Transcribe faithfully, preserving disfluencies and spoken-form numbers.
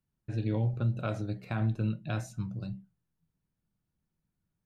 It has reopened as the Camden Assembly.